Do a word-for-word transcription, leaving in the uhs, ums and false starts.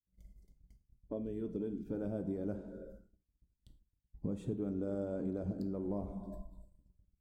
ومن يضلل فلا هادي له وأشهد أن لا إله إلا الله